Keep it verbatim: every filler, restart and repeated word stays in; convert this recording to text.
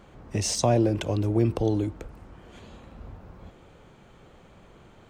is silent on the Whimple loop.